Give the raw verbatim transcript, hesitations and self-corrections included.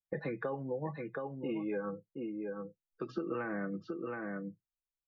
cái thành công đúng không? Thành công đúng thì không? thì thực sự là thực sự là